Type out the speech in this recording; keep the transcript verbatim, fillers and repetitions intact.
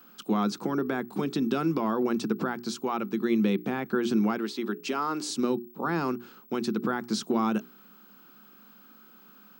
Squad's cornerback Quinton Dunbar went to the practice squad of the Green Bay Packers, and wide receiver John Smoke Brown went to the practice squad